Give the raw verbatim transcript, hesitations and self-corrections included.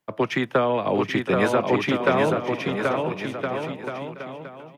Počítal a určite nezapočítal, nezapočítal, nezapočítal, nezapočítal.